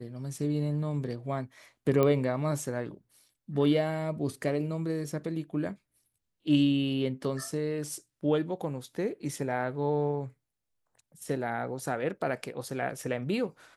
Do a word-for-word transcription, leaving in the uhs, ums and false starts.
no me sé bien el nombre, Juan, pero venga, vamos a hacer algo. Voy a buscar el nombre de esa película y entonces vuelvo con usted y se la hago, se la hago saber para que, o se la, se la envío